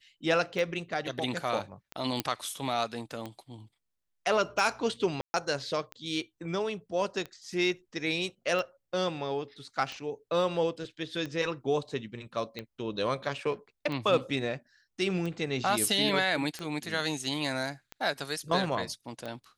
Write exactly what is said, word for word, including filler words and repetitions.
e ela quer brincar de quer qualquer brincar. forma. Ela não tá acostumada, então, com... Ela tá acostumada, só que não importa que você treine, ela ama outros cachorros, ama outras pessoas, ela gosta de brincar o tempo todo. É uma cachorra... É uhum. pup, né? Tem muita energia. Ah, sim, filho... é. Muito, muito jovenzinha, né? É, talvez perca isso com o tempo.